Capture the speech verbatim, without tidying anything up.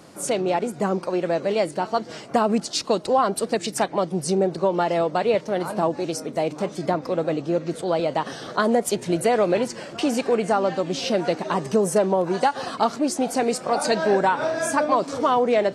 ცემი არის დამკვირვებელი, ეს გახლავთ დავით ჩქოტუა, ამ წუთებში საკმაოდ მძიმე მდგომარეობარი, ერთმანეთს დაუპირისპირდა ერთ-ერთი დამკვირვებელი გიორგი წულაია და ანა წითლიძე, რომელიც ფიზიკური ძალადობის შემდეგ ადგილზე მოვიდა. ხმის მიცემის პროცედურა საკმაოდ ხმაურიანად